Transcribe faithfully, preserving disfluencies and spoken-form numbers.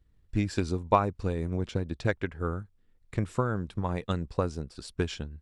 Pieces of byplay in which I detected her confirmed my unpleasant suspicion.